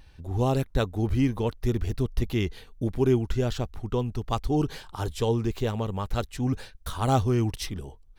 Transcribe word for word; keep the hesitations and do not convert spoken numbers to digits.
গুহার একটা গভীর গর্তের ভেতর থেকে উপরে উঠে আসা ফুটন্ত পাথর আর জল দেখে আমার মাথার চুল খাড়া হয়ে উঠছিল।